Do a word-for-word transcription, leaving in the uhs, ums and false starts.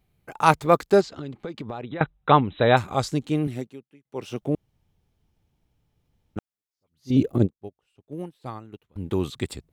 اتھ وقتس أنٛدۍ پٔکۍ واریاہ کم سیاح آسنہٕ کِنۍ ہیٚکِو تُہۍ پُرسکون سبزی أنٛدۍ پٔکۍ سکوٗن سان لُطف اندوز گٔژھِتھ۔